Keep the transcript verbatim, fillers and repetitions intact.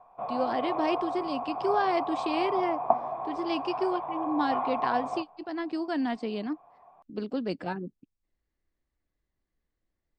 हो, अरे भाई तुझे लेके क्यों आया है? तू शेर है, तुझे लेके क्यों आए हम मार्केट? आलसी पना क्यों करना चाहिए ना। बिल्कुल बेकार।